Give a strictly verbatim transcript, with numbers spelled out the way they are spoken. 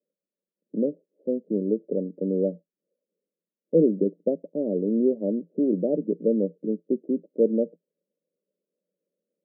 Mest sannsynlig skremt av noe. Elgeekspert Erling Johan Solberg ved Norsk institutt for